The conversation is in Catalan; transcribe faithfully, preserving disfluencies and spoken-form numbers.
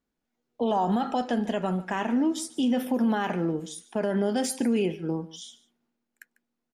L'home pot entrebancar-los i deformar-los, però no destruir-los.